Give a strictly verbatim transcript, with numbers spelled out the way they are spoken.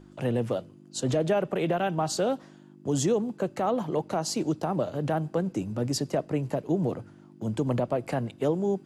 relevan. Sejajar peredaran masa, muzium kekal lokasi utama dan penting bagi setiap peringkat umur untuk mendapatkan ilmu